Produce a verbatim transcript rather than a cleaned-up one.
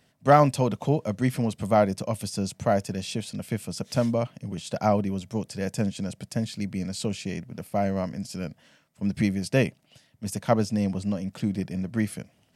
Brown told the court a briefing was provided to officers prior to their shifts on the fifth of September, in which the Audi was brought to their attention as potentially being associated with the firearm incident from the previous day. Mister Cabba's name was not included in the briefing.